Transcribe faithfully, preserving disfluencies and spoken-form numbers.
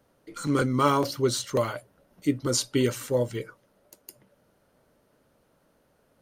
And my mouth was dry. It must be a phobia.